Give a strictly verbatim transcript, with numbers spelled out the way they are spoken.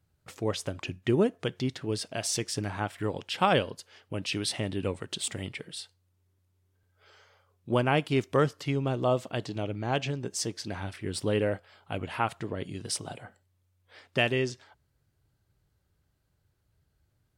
force them to do it, but Dita was a six and a half year old child when she was handed over to strangers. When I gave birth to you, my love, I did not imagine that six and a half years later, I would have to write you this letter. That is,